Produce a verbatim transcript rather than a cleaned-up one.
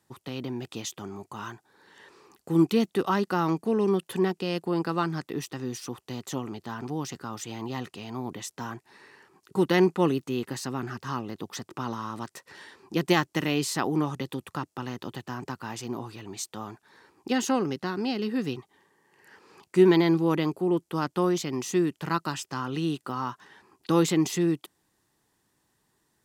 suhteidemme keston mukaan. Kun tietty aika on kulunut, näkee kuinka vanhat ystävyyssuhteet solmitaan vuosikausien jälkeen uudestaan, kuten politiikassa vanhat hallitukset palaavat ja teattereissa unohdetut kappaleet otetaan takaisin ohjelmistoon ja solmitaan mieli hyvin. Kymmenen vuoden kuluttua toisen syyt rakastaa liikaa, toisen syyt